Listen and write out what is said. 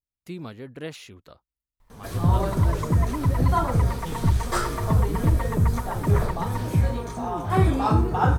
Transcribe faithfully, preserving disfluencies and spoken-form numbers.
ती म्हाजे ड्रॅस शिंवता.